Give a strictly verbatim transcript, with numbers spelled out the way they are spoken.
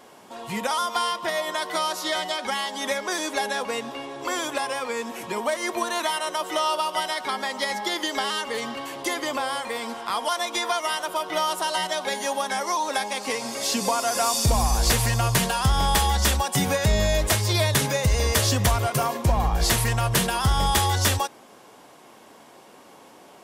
You don't mind paying the cost, you on your grind, you then move like the wind, move like the wind. The way you put it down on the floor, I wanna come and just give you my ring, give you my ring. I wanna give a round of applause, I like the way you wanna rule like a king. She better than boss, she phenomenal, she motivates, she elevates. She better than boss, she phenomenal, she motivates.